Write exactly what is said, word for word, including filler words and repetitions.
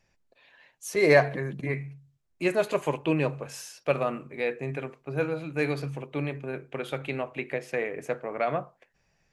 Sí, eh, eh, y es nuestro fortunio, pues, perdón, que te interrumpo, pues es, digo, es el fortunio, pues, por eso aquí no aplica ese, ese programa.